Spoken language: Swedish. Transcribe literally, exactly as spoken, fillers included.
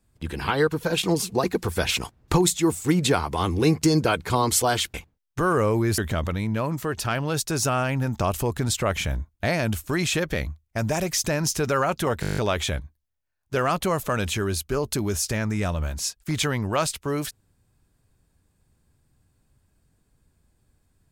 You can hire professionals like a professional. Post your free job on linkedin dot com slash Burrow is your company known for timeless design and thoughtful construction and free shipping. And that extends to their outdoor collection. Their outdoor furniture is built to withstand the elements, featuring rust-proof